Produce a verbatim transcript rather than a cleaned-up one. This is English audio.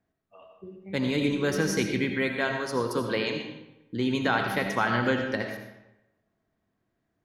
A near universal security breakdown was also blamed, leaving the artifacts vulnerable to theft.